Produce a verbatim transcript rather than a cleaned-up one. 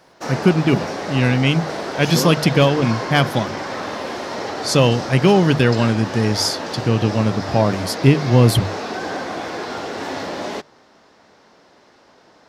I couldn't do it. You know what I mean? I just sure. like to go and have fun. So I go over there one of the days to go to one of the parties. It was